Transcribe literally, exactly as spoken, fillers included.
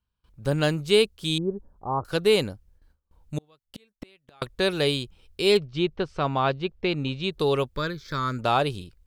धनंजय कीर आखदे न, मुवक्किल ते डाक्टर लेई एह् जित्त समाजिक ते निजी तौर पर शानदार ही।